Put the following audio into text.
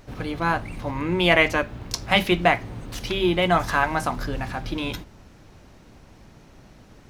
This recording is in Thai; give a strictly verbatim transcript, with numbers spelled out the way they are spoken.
พอดีว่าผมมีอะไรจะให้ฟีดแบ็กที่ได้นอนค้างมาสองคืนนะครับที่นี้